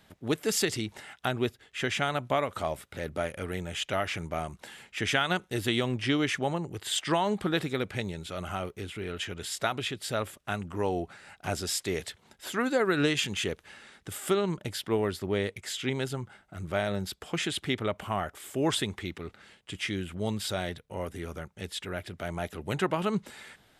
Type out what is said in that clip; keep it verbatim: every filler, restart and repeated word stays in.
with the city and with Shoshana Borokov, played by Irina Starshenbaum. Shoshana is a young Jewish woman with strong political opinions on how Israel should establish itself and grow as a state. Through their relationship, the film explores the way extremism and violence pushes people apart, forcing people to choose one side or the other. It's directed by Michael Winterbottom.